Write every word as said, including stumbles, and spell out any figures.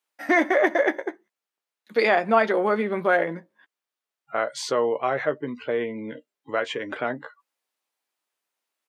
But yeah, Nigel, what have you been playing? Uh, so I have been playing Ratchet and Clank.